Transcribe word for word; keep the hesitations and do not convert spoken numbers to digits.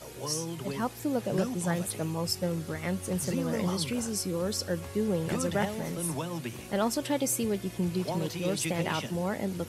It helps to look at what designs the most known brands in similar industries as yours are doing as a reference, and also try to see what you can do to make yours stand out more and look